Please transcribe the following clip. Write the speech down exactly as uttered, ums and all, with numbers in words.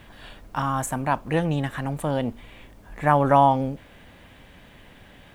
สำหรับเรื่องนี้นะคะน้องเฟิร์นเราลอง